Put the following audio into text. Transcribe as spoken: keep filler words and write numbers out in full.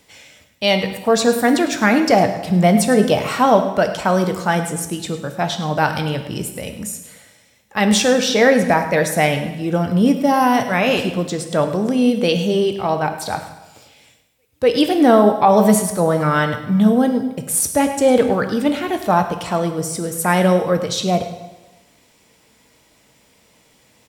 And of course, her friends are trying to convince her to get help, but Kelly declines to speak to a professional about any of these things. I'm sure Sherry's back there saying, you don't need that. Right. People just don't believe, they hate, all that stuff. But even though all of this is going on, no one expected or even had a thought that Kelly was suicidal or that she had